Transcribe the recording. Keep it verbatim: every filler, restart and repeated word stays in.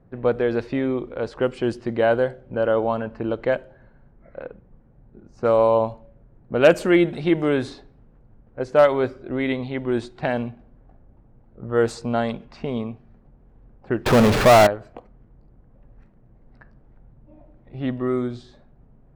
but there's a few uh, scriptures together that I wanted to look at. Uh, so, but let's read Hebrews. Let's start with reading Hebrews ten, verse nineteen through twenty-five. Hebrews